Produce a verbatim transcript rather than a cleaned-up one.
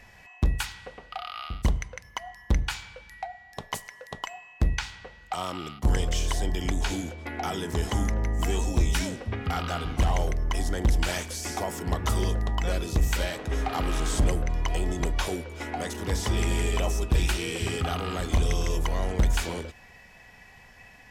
I'm the Grinch, Cindy Lou Who. I live in Whoville, who are you? I got a dog, his name is Max. He cough in my cup, that is a fact. I was in snow, ain't need no coke. Max put that sled off with they head. I don't like love, I don't like fun.